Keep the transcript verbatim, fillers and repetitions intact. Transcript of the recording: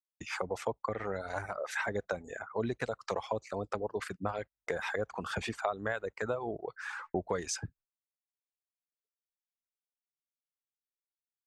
فبافكّر في حاجة تانية. قُل لي كده اقتراحات لو أنت برضه في دماغك حاجة تكون خفيفة على المعدة كده و وكويسة.